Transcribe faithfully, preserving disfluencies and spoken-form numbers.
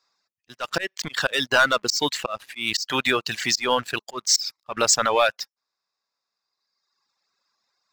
التقيت ميخائيل دانا بالصدفة في استوديو تلفزيون في القدس قبل سنوات.